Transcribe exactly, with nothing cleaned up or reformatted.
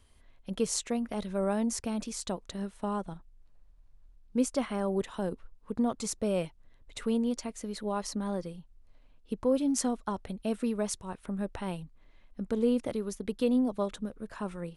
and give strength out of her own scanty stock to her father. Mister Hale would hope, would not despair, between the attacks of his wife's malady. He buoyed himself up in every respite from her pain, and believed that it was the beginning of ultimate recovery.